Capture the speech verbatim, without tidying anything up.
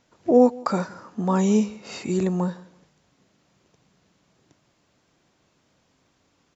окко мои фильмы